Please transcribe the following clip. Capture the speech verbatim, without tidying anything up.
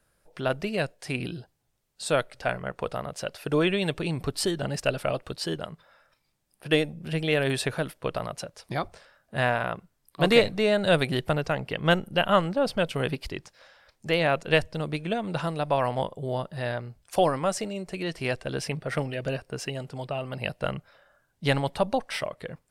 koppla det till söktermer på ett annat sätt. För då är du inne på input-sidan istället för output-sidan. För det reglerar ju sig själv på ett annat sätt. Ja. Eh, men okay. det, det är en övergripande tanke. Men det andra som jag tror är viktigt, det är att rätten att bli glömd handlar bara om att, att eh, forma sin integritet eller sin personliga berättelse gentemot allmänheten genom att ta bort saker.